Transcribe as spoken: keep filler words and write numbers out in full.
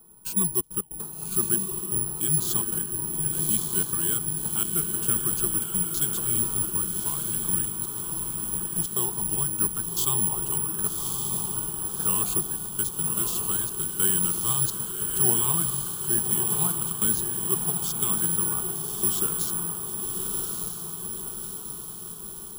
of the film should be inside in a heat area and at a temperature between sixteen and twenty-five degrees. Also, avoid direct sunlight on the car. The car should be placed in this space a day in advance to allow it to completely acclimatize before starting the wrap process.